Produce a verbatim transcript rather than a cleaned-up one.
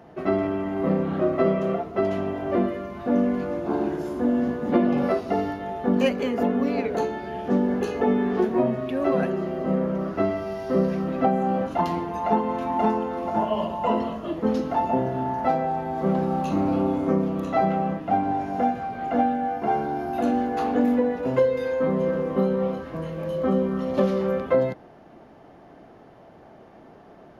It is weird. Do it.